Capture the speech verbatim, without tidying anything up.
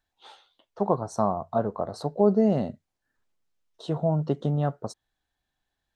とかがさ、あるから、そこで、基本的にやっぱ